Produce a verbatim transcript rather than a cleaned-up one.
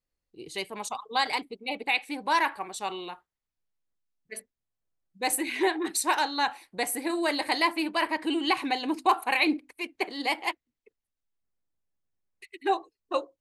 شايفه ما شاء الله الألف جنيه بتاعك فيه بركه ما شاء الله. بس بس ما شاء الله، بس هو اللي خلاها فيه بركه كيلو اللحمه اللي متوفر عندك في الثلاجه. هو هو